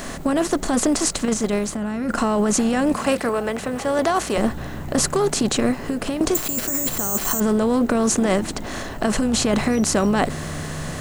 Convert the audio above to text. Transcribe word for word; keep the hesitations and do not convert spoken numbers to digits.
One of the pleasantest visitors that I recall was a young Quaker woman from Philadelphia, a school teacher who came to see for herself how the Lowell girls lived, of whom she had heard so much.